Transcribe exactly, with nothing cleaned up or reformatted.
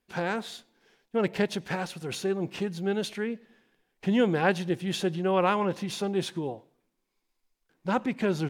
pass? You want to catch a pass with our Salem Kids Ministry? Can you imagine if you said, you know what, I want to teach Sunday school? Not because